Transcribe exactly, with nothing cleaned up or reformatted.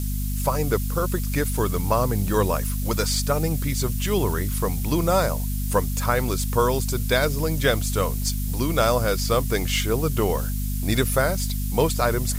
Find the perfect gift for the mom in your life with a stunning piece of jewelry from Blue Nile. From timeless pearls to dazzling gemstones, Blue Nile has something she'll adore. Need it fast? Most items